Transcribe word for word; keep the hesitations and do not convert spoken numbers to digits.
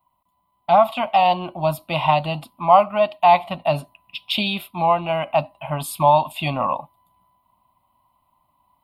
After Anne was beheaded, Margaret acted as chief mourner at her small funeral.